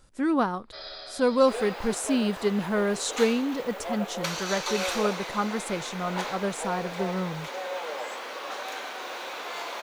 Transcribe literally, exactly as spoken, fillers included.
Throughout, Sir Wilfrid perceived in her a strained attention directed toward the conversation on the other side of the room.